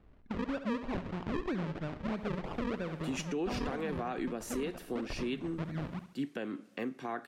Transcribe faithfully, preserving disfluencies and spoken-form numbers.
Die Stoßstange war übersät von Schäden, die beim Einparken